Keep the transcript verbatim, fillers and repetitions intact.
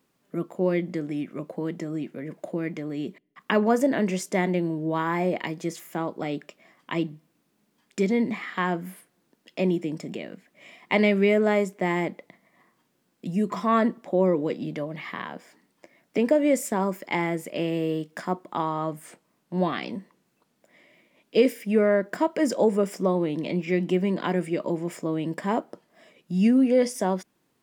record, delete, record, delete, record, delete. I wasn't understanding why. I just felt like I didn't have anything to give. And I realized that you can't pour what you don't have. Think of yourself as a cup of wine. If your cup is overflowing and you're giving out of your overflowing cup, you yourself